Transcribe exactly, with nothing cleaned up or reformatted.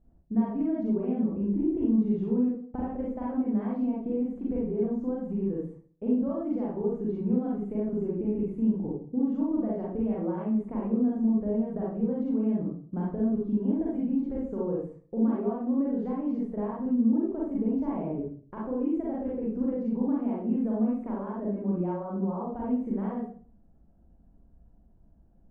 na Vila de Ueno, em trinta e um de julho, para prestar homenagem àqueles que perderam suas vidas. Em doze de agosto de mil novecentos e oitenta e cinco, um jumbo da Japan Airlines caiu nas montanhas da Vila de Ueno, matando quinhentas e vinte pessoas, o maior número já registrado em um único acidente aéreo. A polícia da Prefeitura de Guma realiza uma escalada memorial anual para ensinar as